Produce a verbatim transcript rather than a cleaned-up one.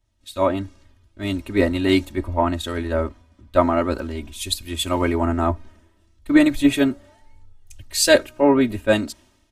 starting. I mean, it could be any league, to be quite honest. I really don't, don't matter about the league. It's just a position I really want to know. Could be any position, except probably defence.